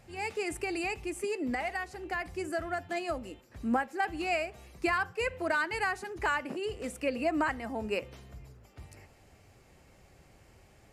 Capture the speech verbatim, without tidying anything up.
ये कि इसके लिए किसी नए राशन कार्ड की जरूरत नहीं होगी। मतलब ये कि आपके पुराने राशन कार्ड ही इसके लिए मान्य होंगे।